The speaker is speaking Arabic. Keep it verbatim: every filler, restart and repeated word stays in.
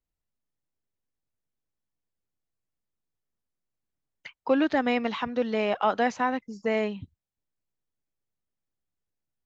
كله تمام الحمد لله. اقدر اساعدك ازاي؟